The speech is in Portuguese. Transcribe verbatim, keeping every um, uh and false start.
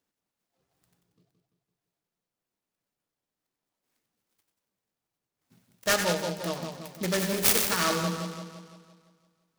Tá bom, então. Depois a gente se fala.